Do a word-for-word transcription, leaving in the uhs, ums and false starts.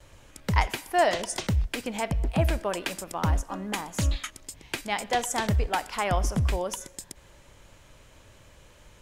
At first, you can have everybody improvise en masse. Now, it does sound a bit like chaos, of course,